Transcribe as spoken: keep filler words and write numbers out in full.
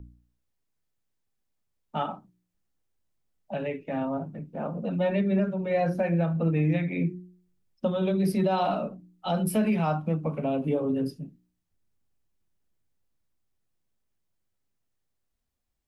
हाँ। अरे क्या बात है, क्या बात है, मैंने भी ना तुम्हें ऐसा एग्जांपल दे दिया कि समझ लो कि सीधा आंसर ही हाथ में पकड़ा दिया वजह से।